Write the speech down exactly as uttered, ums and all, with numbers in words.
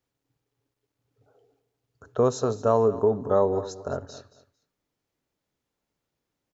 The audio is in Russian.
кто создал игру бравл старс